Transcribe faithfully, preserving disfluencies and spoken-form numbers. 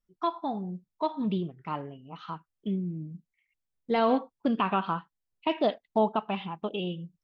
ก็คงก็คงดีเหมือนกันอะไรอย่างเงี้ยค่ะอืมแล้วคุณตากล่ะคะถ้าเกิดโทรกลับไปหาตัวเอง